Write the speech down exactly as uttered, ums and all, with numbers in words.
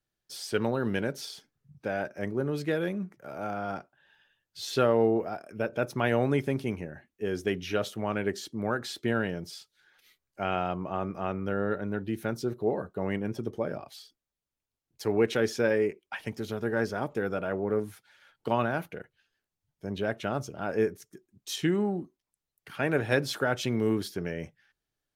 similar minutes that Englund was getting. Uh, so uh, that that's my only thinking here is they just wanted ex- more experience um, on on their and their defensive core going into the playoffs. To which I say, I think there's other guys out there that I would have gone after than Jack Johnson. Uh, it's two kind of head scratching moves to me